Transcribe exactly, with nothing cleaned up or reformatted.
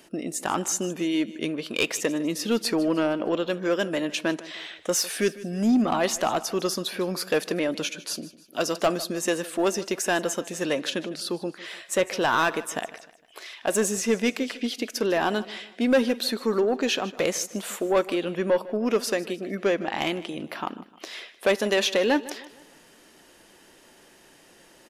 Instanzen wie irgendwelchen externen Institutionen oder dem höheren Management, das führt niemals dazu, dass uns Führungskräfte mehr unterstützen. Also auch da müssen wir sehr, sehr vorsichtig sein, das hat diese Längsschnittuntersuchung sehr klar gezeigt. Also es ist hier wirklich wichtig zu lernen, wie man hier psychologisch am besten vorgeht und wie man auch gut auf sein Gegenüber eben eingehen kann. Vielleicht an der Stelle